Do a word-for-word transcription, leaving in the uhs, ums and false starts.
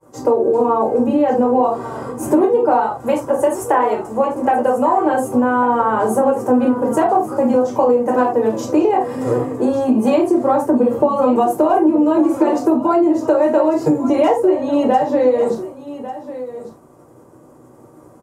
Что убили одного сотрудника, весь процесс встанет. Вот не так давно у нас на завод автомобильных прицепов ходила школа-интернат номер четыре, и дети просто были в полном восторге. Многие сказали, что поняли, что это очень интересно, и даже